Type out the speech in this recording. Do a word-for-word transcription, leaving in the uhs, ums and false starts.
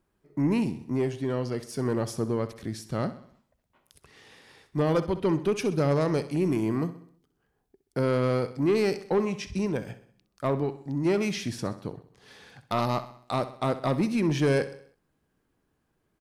my nevždy naozaj chceme nasledovať Krista. No ale potom to, čo dávame iným, e, nie je o nič iné. Alebo nelíši sa to. A, a, a, a vidím, že